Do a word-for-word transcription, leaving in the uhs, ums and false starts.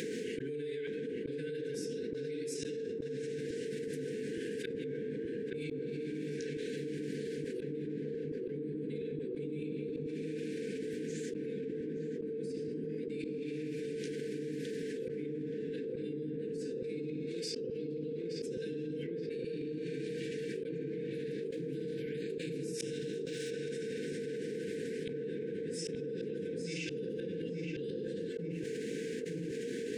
يقولون يعد مكانة الصلاة في الإسلام